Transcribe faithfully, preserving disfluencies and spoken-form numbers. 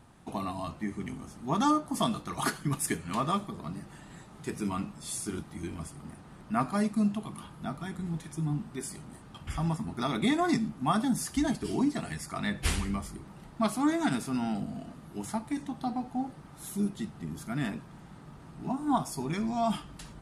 かなっていうふうに思います。和田アキ子さんだったら分かりますけどね。和田アキ子さんはね、鉄マンするって言いますよね。中居君とかか。中居君も鉄マンですよね。さんまさんも。だから芸能人、麻雀好きな人多いんじゃないですかねって思いますよ。まあそれ以外のその、お酒とタバコ数値っていうんですかね。は、それは、